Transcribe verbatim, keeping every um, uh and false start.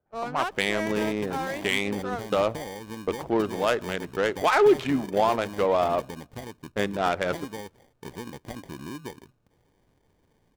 Oh, my family and Sorry. games and stuff. But Coors Light made it great. Why would you want to go out and not have the...